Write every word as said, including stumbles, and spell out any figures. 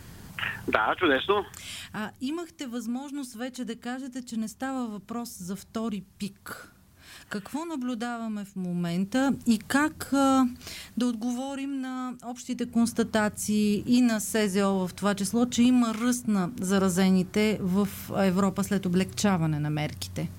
Да, чудесно. А, имахте възможност вече да кажете, че не става въпрос за втори пик. Какво наблюдаваме в момента и как а, да отговорим на общите констатации и на СЗО в това число, че има ръст на заразените в Европа след облегчаване на мерките?